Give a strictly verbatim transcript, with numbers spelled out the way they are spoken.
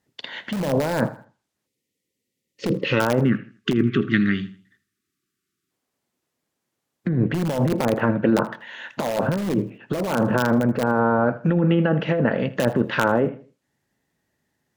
พี่มองว่าสุดท้ายเนี่ยเกมจบยังไงอืมพี่มองที่ปลายทางเป็นหลักต่อให้ระหว่างทางมันจะนู่นนี่นั่นแค่ไหนแต่สุดท้าย